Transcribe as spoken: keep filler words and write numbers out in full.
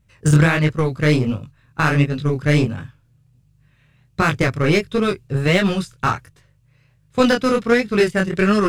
Zbrane pro-Ucrainu, arme pentru Ucraina. Partea proiectului V-Must Act. Fondatorul proiectului este antreprenorul